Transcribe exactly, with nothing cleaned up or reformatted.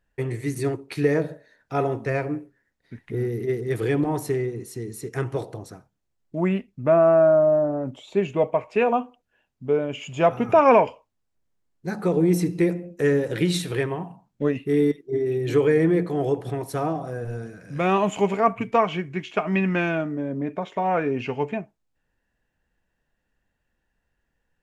une vision claire à long terme. C'est Et, clair. et- et vraiment, c'est, c'est, c'est important ça. Oui, ben, tu sais, je dois partir là. Ben, je te dis à plus tard Ah, alors. d'accord, oui, c'était euh, riche vraiment. Oui. Et, et j'aurais aimé qu'on reprend ça. euh, Ben, on se reverra plus tard. J'ai- Dès que je termine mes, mes mes tâches là et je reviens.